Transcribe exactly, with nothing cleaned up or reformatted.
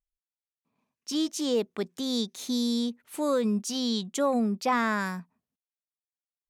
机械不地起，粪迹重炸。